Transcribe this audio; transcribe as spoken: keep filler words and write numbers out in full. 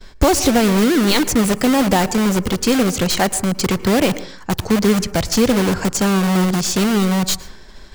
После войны немцам законодательно запретили возвращаться на территории, откуда их депортировали, хотя многие семьи